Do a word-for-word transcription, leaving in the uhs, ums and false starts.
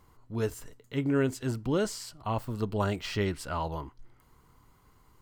with Ignorance is Bliss off of the Blank Shapes album.